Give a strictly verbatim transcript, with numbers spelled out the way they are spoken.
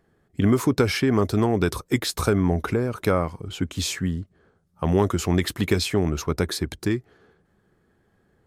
Il me faut tâcher maintenant d'être extrêmement clair, car ce qui suit, à moins que son explication ne soit acceptée,